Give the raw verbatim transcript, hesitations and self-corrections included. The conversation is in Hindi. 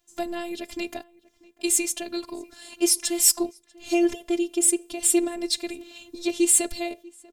बनाए रखने का। इसी स्ट्रगल को, इस स्ट्रेस को हेल्दी तरीके से कैसे मैनेज करें, यही सब है